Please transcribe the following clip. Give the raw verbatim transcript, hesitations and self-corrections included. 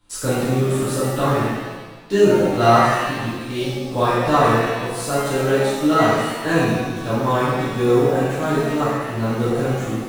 continued for some time, till at last he became quite tired of such a wretched life and determined to go and try his luck in another country.